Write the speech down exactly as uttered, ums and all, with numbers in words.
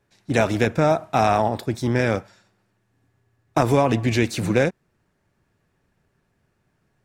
Il n'arrivait pas à, entre guillemets, avoir les budgets qu'il voulait.